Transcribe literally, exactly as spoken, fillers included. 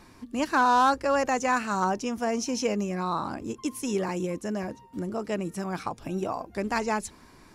你好，各位大家好，静芬，谢谢你了，也一直以来也真的能够跟你成为好朋友，跟大家